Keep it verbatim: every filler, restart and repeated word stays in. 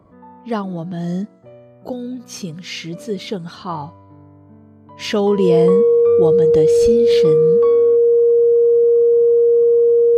让我们恭请十字圣号，收敛我们的心神。